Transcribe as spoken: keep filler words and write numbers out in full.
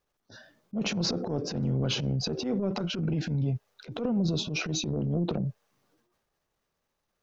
Очень высоко оцениваю ваши инициативы, а также брифинги, которые мы заслушали сегодня утром.